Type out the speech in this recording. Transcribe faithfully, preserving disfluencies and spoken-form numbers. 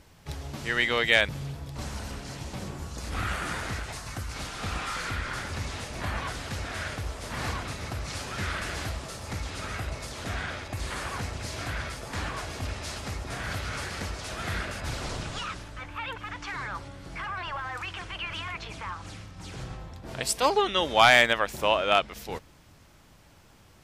Here we go again. I still don't know why I never thought of that before.